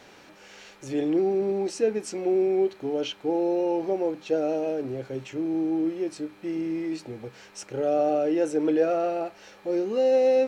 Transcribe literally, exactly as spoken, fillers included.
Звільнюся від смутку важкого мовчання, хай чує цю пісню безкрая земля. Ой, лев